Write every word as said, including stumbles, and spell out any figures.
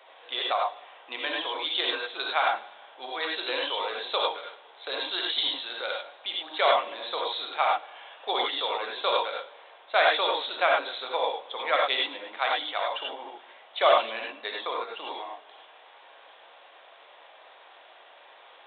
跌倒，你们所遇见的试探，无非是人所能受的。神是信实的，必不叫你们受试探，过于所能受的。在受试探的时候，总要给你们开一条出路，叫你们忍受得住。